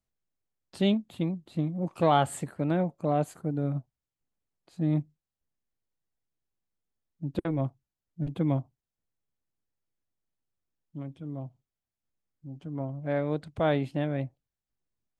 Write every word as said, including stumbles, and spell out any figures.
Sim, sim, sim. O clássico, né? O clássico do. Sim, muito bom. Muito bom. Muito bom. Muito bom. É outro país, né, velho?